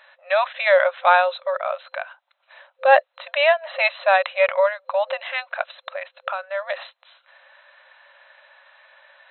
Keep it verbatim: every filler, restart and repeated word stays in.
No fear of Files or Ozga. But, to be on the safe side, he had ordered golden handcuffs placed upon their wrists.